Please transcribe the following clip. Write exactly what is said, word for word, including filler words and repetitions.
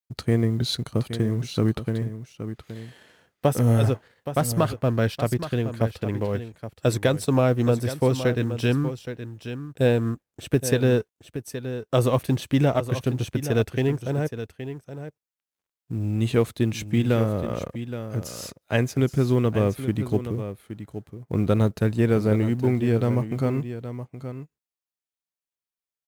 Training, bisschen Krafttraining, Stabi-Training. Was, also, was, was macht man bei Stabi-Training und Krafttraining bei euch? Also ganz normal, wie man sich vorstellt im Gym, ähm, spezielle, spezielle, also auf den Spieler also abgestimmte spezielle Trainingseinheit? Nicht auf den Spieler als einzelne Person, aber für die Gruppe. Und dann hat halt jeder seine Übungen, die er da machen kann.